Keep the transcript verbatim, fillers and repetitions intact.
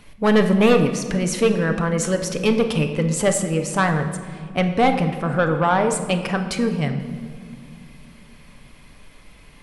One of the natives put his finger upon his lips to indicate the necessity of silence, and beckoned for her to rise and come to him.